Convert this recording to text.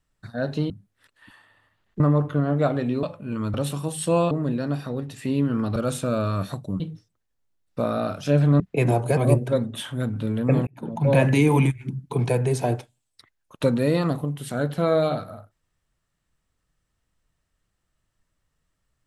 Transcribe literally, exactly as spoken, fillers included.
حياتي. أنا ممكن أرجع لليوم لمدرسة خاصة، اليوم اللي أنا حولت فيه من مدرسة حكومي. فشايف إن أنا ايه ده بجد آه جدا. بجد بجد لأن كنت الموضوع. قد ايه واليوم كنت قد ايه ساعتها؟ كنت قد إيه؟ أنا كنت ساعتها